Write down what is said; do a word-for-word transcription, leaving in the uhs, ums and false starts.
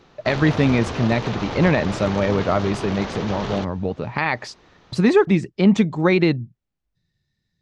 everything is connected to the internet in some way, which obviously makes it more vulnerable to hacks. So these are these integrated